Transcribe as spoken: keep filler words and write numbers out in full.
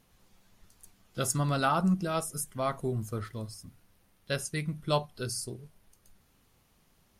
Das Marmeladenglas ist vakuumverschlossen, deswegen ploppt es so.